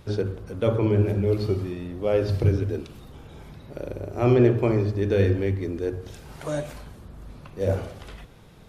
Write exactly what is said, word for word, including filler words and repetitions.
A, a document and also the vice president. Uh, how many points did I make in that? Twelve. Yeah.